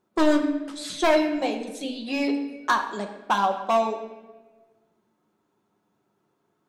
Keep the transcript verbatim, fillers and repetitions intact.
半雖未至於壓力爆煲